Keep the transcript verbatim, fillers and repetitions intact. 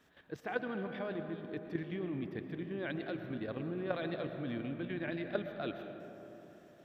استعادوا منهم حوالي بالتريليون ومئتين، تريليون يعني ألف مليار، المليار يعني ألف مليون، المليون يعني ألف ألف.